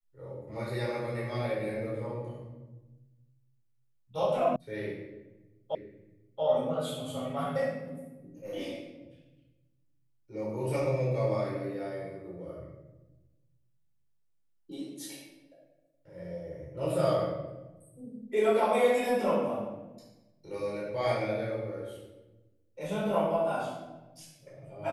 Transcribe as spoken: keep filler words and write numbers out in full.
Pero, ¿cómo se llaman los animales que tienen dos trompas? ¿Dos trompos? Sí. Oh, ¿cuáles son esos animales? Eh, lo que usan como un caballo allá en Uruguay. Y, Eh, no sabe. y los camellos tienen trompa. Lo de la espalda, ¿qué es lo que es? ¿Eso es trompa acaso? Ah,